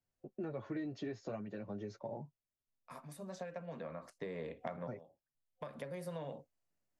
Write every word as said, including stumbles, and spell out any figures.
なんかフレンチレストランみたいな感じですか？はあ、もうそんな洒落たもんではなくて、あい。の、まあ、逆にその、